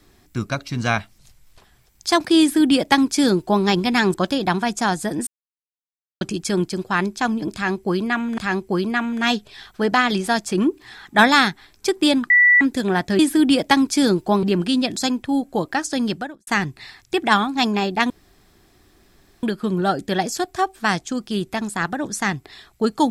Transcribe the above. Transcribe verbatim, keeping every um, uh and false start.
từ các chuyên gia. Trong khi dư địa tăng trưởng của ngành ngân hàng có thể đóng vai trò dẫn dắt của thị trường chứng khoán trong những tháng cuối năm tháng cuối năm nay với ba lý do chính, đó là trước tiên năm thường là thời dư địa tăng trưởng của điểm ghi nhận doanh thu của các doanh nghiệp bất động sản. Tiếp đó, ngành này đang được hưởng lợi từ lãi suất thấp và chu kỳ tăng giá bất động sản. Cuối cùng